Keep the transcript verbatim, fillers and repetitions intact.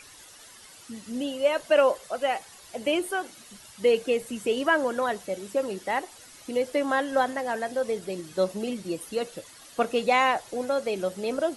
Ni idea, pero, o sea, de eso, de que si se iban o no al servicio militar, si no estoy mal, lo andan hablando desde el dos mil dieciocho, porque ya uno de los miembros